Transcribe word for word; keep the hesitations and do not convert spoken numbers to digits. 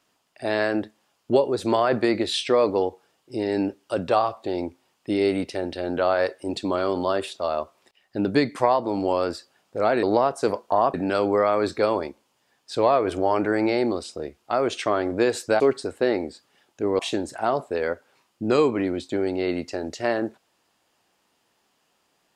And what was my biggest struggle in adopting the eighty ten ten diet into my own lifestyle? And the big problem was that I did lots of op- didn't know where I was going. So I was wandering aimlessly. I was trying this, that, sorts of things. There were options out there. Nobody was doing eighty ten ten.